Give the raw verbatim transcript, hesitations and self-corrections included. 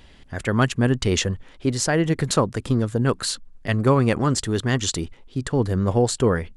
After much meditation, he decided to consult the King of the Knooks, and going at once to His Majesty, he told him the whole story.